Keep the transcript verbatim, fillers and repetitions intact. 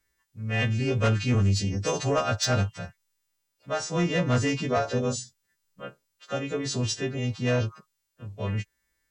Mainly बल्की होनी चाहिए तो थोड़ा अच्छा लगता है। बस वही है, मजे की बात है बस। बट कभी कभी सोचते भी हैं कि यार पॉल्यूशन